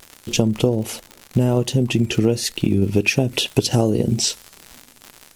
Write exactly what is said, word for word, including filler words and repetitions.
jumped off, now attempting to rescue the trapped battalions.